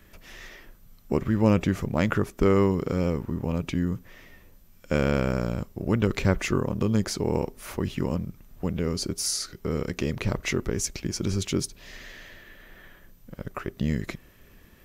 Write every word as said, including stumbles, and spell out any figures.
What we want to do for Minecraft though, uh, we want to do uh, window capture on Linux, or for you on Windows, it's uh, a game capture basically. So this is just uh, create new.